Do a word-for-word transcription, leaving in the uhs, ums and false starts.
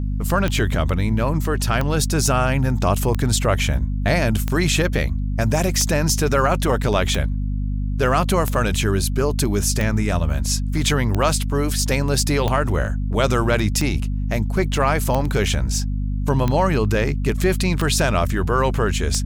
a furniture company known for timeless design and thoughtful construction, and free shipping, and that extends to their outdoor collection. Their outdoor furniture is built to withstand the elements, featuring rust-proof stainless steel hardware, weather-ready teak, and quick-dry foam cushions. For Memorial Day, get fifteen percent off your Burrow purchase